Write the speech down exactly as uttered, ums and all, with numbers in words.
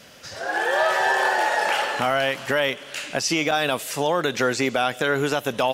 All right, great. I see a guy in a Florida jersey back there. Who's at the Dolphins?